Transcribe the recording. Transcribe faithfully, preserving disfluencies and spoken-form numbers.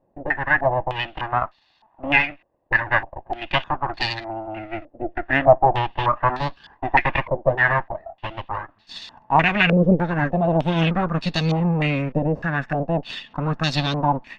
de correr para poder entrenar bien, pero claro, en mi caso, porque mi disciplina puedo, puedo hacerlo, y sé que otros compañeros pues, pues no pueden. Ahora hablaremos un poco del tema de la Ciudad Olímpica, porque también me interesa bastante cómo estás llevando